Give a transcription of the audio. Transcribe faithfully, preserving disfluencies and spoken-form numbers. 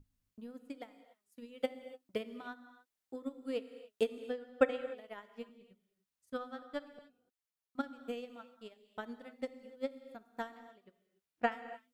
New Zealand, Sweden, Denmark, Uruguay എന്നിവയുൾപ്പെടെയുള്ള രാജ്യങ്ങളിലും സ്വവർഗ നിയമവിധേയമാക്കിയ പന്ത്രണ്ട് യു എസ് സംസ്ഥാനങ്ങളിലും ഫ്രാൻസ്